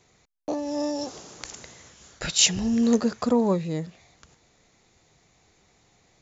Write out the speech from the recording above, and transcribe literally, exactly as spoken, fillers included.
почему много крови